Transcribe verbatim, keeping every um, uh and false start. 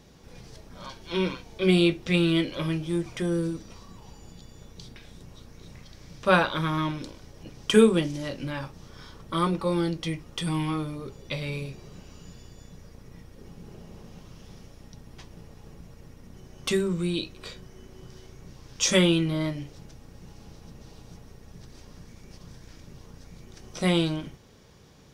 me being on YouTube, but I'm doing it now. I'm going to do a two week training thing